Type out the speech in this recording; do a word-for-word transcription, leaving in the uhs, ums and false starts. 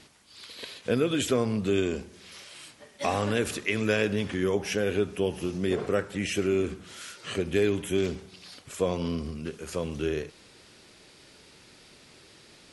En dat is dan de aanhef, inleiding, kun je ook zeggen, tot het meer praktischere gedeelte van de, van de